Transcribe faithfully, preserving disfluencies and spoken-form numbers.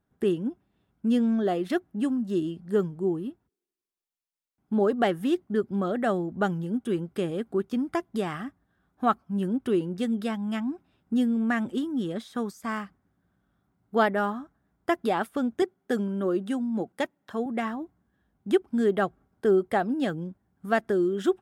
tiễn, nhưng lại rất dung dị gần gũi. Mỗi bài viết được mở đầu bằng những truyện kể của chính tác giả, hoặc những truyện dân gian ngắn nhưng mang ý nghĩa sâu xa. Qua đó, tác giả phân tích từng nội dung một cách thấu đáo, giúp người đọc tự cảm nhận và tự rút